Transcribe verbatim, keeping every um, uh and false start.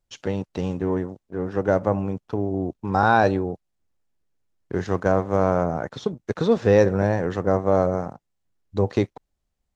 Super Nintendo, eu, eu jogava muito Mario, eu jogava. É que eu sou, é que eu sou velho, né? Eu jogava Donkey Kong,